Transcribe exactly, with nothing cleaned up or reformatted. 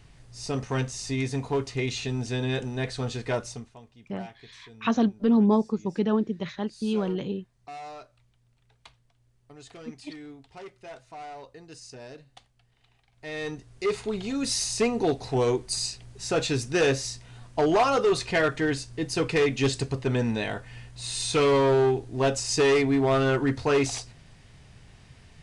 some parentheses and quotations in it, and the next one's just got some funky اوكي. brackets and, حصل and بينهم موقف parentheses. وكده وانت اتدخلتي ولا So ايه؟ uh, I'm just going to pipe that file into sed, and if we use single quotes such as this, a lot of those characters, it's okay just to put them in there. So let's say we want to replace